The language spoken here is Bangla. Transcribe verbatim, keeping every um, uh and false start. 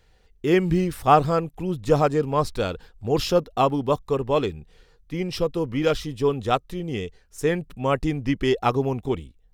এমভি ফারহান ক্রুজ জাহাজের মাস্টার মোর্শদ আবু বক্কর বলেন, তিনশত বিরাশি জন যাত্রী নিয়ে সেন্ট মার্টিন দ্বীপে আগমন করি